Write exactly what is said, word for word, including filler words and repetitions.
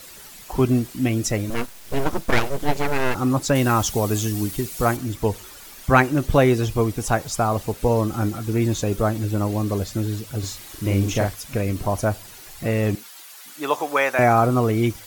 couldn't maintain that. You look at Brighton, I'm not saying our squad is as weak as Brighton's, but Brighton have played, I suppose, the type of style of football, and, and the reason I say Brighton is, I know one of the listeners has, has name-checked Graham Potter. Um, you look at where they are in the league,